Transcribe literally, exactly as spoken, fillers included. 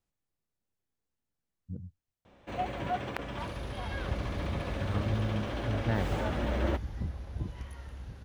อ๋อใช่